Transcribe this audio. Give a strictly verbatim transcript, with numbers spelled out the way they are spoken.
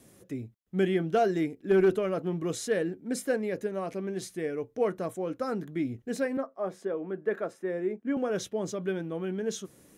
Miriam Dalli li rritornat minn Brussell mistennija tingħata Ministeru portafol tant kbir li se jnaqqas sew mid-dekasteri li huma responsabbli minnhom il-Ministru